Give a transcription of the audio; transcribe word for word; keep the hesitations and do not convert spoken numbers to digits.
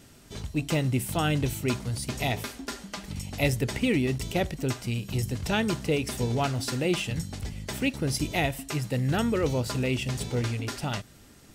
we can define the frequency f. As the period capital T is the time it takes for one oscillation, frequency f is the number of oscillations per unit time.